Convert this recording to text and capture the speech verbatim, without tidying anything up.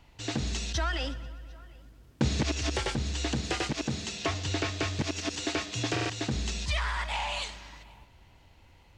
Johnny.